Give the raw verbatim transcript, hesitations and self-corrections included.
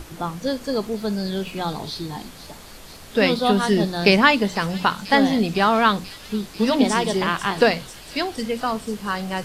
很棒，这这个部分真的就需要老师来讲。对，就是给他一个想法，但是你不要让不不用给他一个答案，对，不用直接告诉他应该